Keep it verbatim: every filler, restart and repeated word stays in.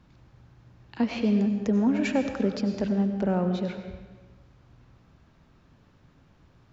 афина ты можешь открыть интернет браузер